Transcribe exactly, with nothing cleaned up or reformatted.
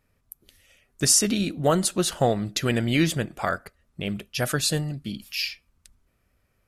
The city once was home to an amusement park named Jefferson Beach.